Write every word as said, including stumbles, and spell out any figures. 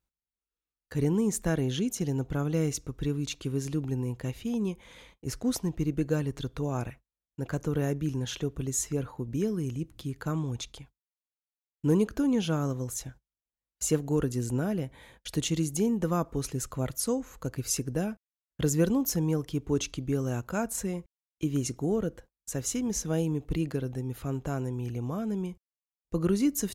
Коренные старые жители, направляясь по привычке в излюбленные кофейни, искусно перебегали тротуары, на которые обильно шлепались сверху белые липкие комочки. Но никто не жаловался. Все в городе знали, что через день-два после скворцов, как и всегда, развернутся мелкие почки белой акации, и весь город со всеми своими пригородами, фонтанами и лиманами погрузится в